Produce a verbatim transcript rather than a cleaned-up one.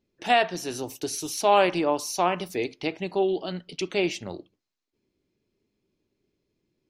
Purposes of the Society are scientific, technical and educational.